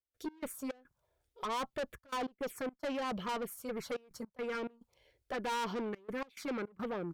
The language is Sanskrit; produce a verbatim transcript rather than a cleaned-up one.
कियस्य आपत्कालिकसञ्चयाभावस्य विषये चिन्तयामि तदाहं नैराश्यम् अनुभवामि।